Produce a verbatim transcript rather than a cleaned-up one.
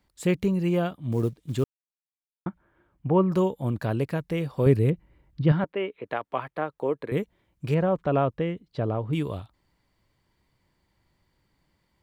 ᱥᱮᱴᱤᱝ ᱨᱮᱭᱟᱜ ᱢᱩᱲᱩᱫ ᱡᱚᱥ ᱵᱚᱞ ᱫᱚ ᱚᱱᱠᱟ ᱞᱮᱠᱟᱛᱮ ᱦᱚᱭ ᱨᱮ ᱡᱟᱦᱟᱸᱛᱮ ᱮᱴᱟᱜ ᱯᱟᱦᱴᱟ ᱠᱳᱨᱴ ᱨᱮ ᱜᱷᱮᱨᱟᱣ ᱛᱟᱞᱟᱛᱮ ᱪᱟᱞᱟᱣ ᱦᱩᱭᱩᱜᱼᱟ ᱾